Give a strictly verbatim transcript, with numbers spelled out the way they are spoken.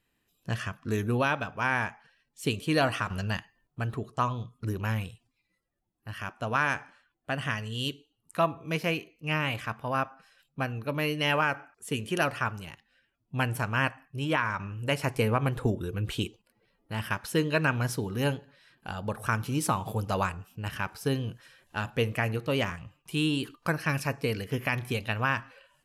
นะครับหรือดูว่าแบบว่าสิ่งที่เราทำนั้นน่ะมันถูกต้องหรือไม่นะครับแต่ว่าปัญหานี้ก็ไม่ใช่ง่ายครับเพราะว่ามันก็ไม่แน่ว่าสิ่งที่เราทำเนี่ยมันสามารถนิยามได้ชัดเจนว่ามันถูกหรือมันผิดนะครับซึ่งก็นำมาสู่เรื่องเอ่อบทความชิ้นที่สองโคนตะวันนะครับซึ่งเอ่อเป็นการยกตัวอย่างที่ค่อนข้างชัดเจนเลยคือการเถียงกันว่า